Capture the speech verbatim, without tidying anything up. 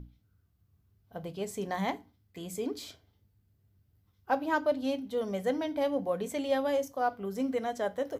अब देखिए सीना है तीस इंच। अब यहाँ पर ये जो मेज़रमेंट है वो बॉडी से लिया हुआ है, इसको आप लूजिंग देना चाहते हैं तो